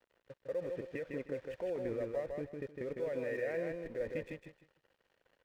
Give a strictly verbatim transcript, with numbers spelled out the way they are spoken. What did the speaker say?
робототехника, школа безопасности, виртуальная реальность, графический